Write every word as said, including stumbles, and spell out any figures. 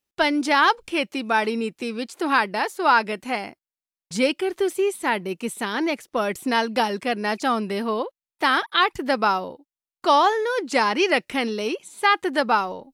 ਪੰਜਾਬ ਖੇਤੀਬਾੜੀ ਨੀਤੀ ਵਿੱਚ ਤੁਹਾਡਾ ਸਵਾਗਤ ਹੈ। ਜੇਕਰ ਤੁਸੀਂ ਸਾਡੇ ਕਿਸਾਨ ਐਕਸਪਰਟਸ ਨਾਲ ਗੱਲ ਕਰਨਾ ਚਾਹੁੰਦੇ ਹੋ ਤਾਂ ਅੱਠ ਦਬਾਓ। ਕਾਲ ਨੂੰ ਜਾਰੀ ਰੱਖਣ ਲਈ ਸੱਤ ਦਬਾਓ।